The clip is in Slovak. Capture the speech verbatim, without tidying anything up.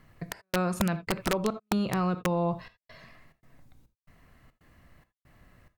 sa napríklad problémy alebo